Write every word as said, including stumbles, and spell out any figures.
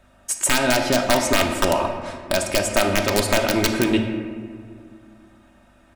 zahlreiche Ausnahmen vor. Erst gestern hatte Russland angekündigt,